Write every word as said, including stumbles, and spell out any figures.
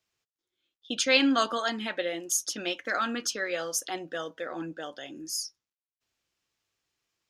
He trained local inhabitants to make their own materials and build their own buildings.